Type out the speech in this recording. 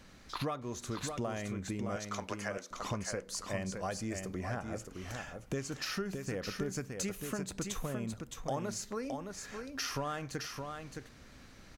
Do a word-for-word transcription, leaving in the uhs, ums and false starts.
struggles to explain, struggles to explain the most complicated, the most complicated concepts, concepts and ideas and that we have. That we have. There's a truth there's there, a truth but there's a, there, difference, there's a difference between, between honestly, honestly trying to trying to